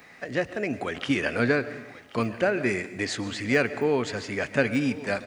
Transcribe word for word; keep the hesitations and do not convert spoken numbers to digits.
Ya están en cualquiera, ¿no? Ya, con tal de, de subsidiar cosas y gastar guita.